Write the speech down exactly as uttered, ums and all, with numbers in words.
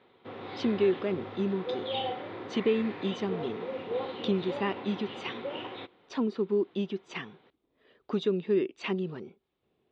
심교육관 이모기, 지배인 이정민, 김기사 이규창, 청소부 이규창, 구종율 장임훈.